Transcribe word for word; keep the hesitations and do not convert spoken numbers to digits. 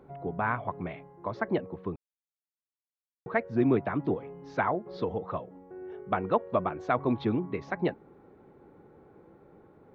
của ba hoặc mẹ, có xác nhận của phường. Khách dưới mười tám tuổi, sáu, sổ hộ khẩu, bản gốc và bản sao công chứng để xác nhận